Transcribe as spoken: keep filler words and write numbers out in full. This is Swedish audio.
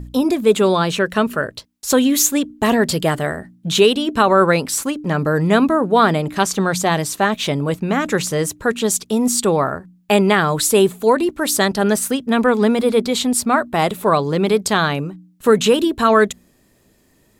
Individualize your comfort so you sleep better together. J D Power ranks Sleep Number number one in customer satisfaction with mattresses purchased in-store. And now save forty percent on the Sleep Number limited edition smart bed for a limited time. For J D Power